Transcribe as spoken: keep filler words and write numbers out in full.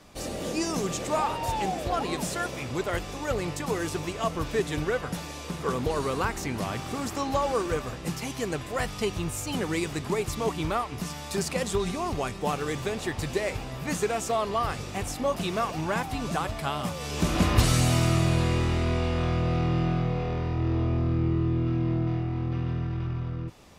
Huge drops and plenty of surfing with our thrilling tours of the Upper Pigeon River. For a more relaxing ride, cruise the lower river and take in the breathtaking scenery of the Great Smoky Mountains. To schedule your whitewater adventure today, visit us online at smoky mountain rafting dot com.